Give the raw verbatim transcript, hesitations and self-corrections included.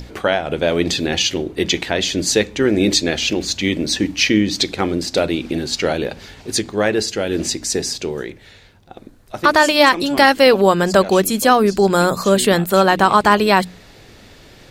Proud of our international education sector and the international students who choose to come and study in Australia. It's a great Australian success story. 澳大利亚应该为我们的国际教育部门和选择来到澳大利亚